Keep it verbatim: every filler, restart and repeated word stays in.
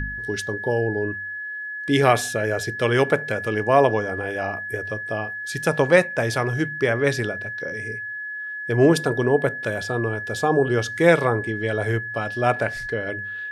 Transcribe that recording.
puiston koulun pihassa ja sitten oli opettajat oli valvojana ja, ja tota, sitten satoi vettä, ei saanut hyppiä vesilätäköihin. Ja muistan, kun opettaja sanoi, että Samuli, jos kerrankin vielä hyppäät lätäkköön,